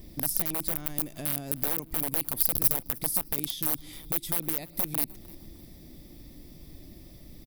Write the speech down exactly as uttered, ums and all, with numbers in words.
At the same time, uh, the European Week of Citizen Participation, which will be actively